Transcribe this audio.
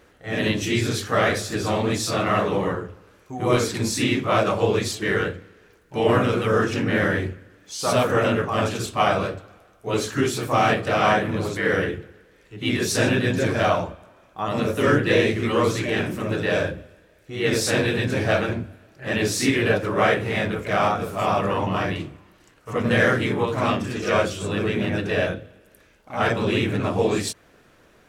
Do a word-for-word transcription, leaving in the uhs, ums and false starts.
and in Jesus Christ, his only Son, our Lord, who was conceived by the Holy Spirit, born of the Virgin Mary, suffered under Pontius Pilate, was crucified, died, and was buried. He descended into hell. On the third day he rose again from the dead. He ascended into heaven and is seated at the right hand of God the Father Almighty. From there he will come to judge the living and the dead. I believe in the Holy Spirit.